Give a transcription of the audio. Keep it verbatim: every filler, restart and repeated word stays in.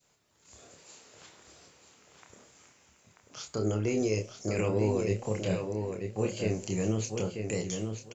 установление мирового рекорда восемь девяносто пять